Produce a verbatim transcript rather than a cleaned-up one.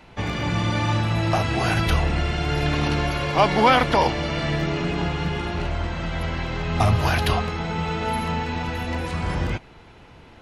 Ha muerto. Ha muerto. Ha muerto.